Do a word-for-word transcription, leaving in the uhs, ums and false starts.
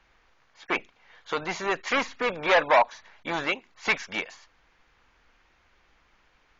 speed. So, this is a three speed gearbox using six gears.